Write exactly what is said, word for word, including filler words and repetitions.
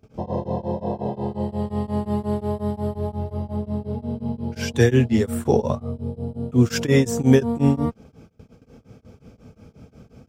Stell dir vor, du stehst mitten